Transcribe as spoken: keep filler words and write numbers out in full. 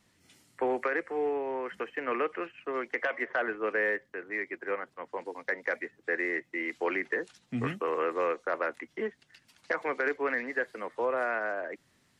που περίπου στο σύνολό τους και κάποιες άλλες δωρεές δύο και τριών ασθενοφόρων που έχουν κάνει κάποιες εταιρείες οι πολίτες mm-hmm. προς το εδώ Καβατικής, έχουμε περίπου ενενήντα ασθενοφόρα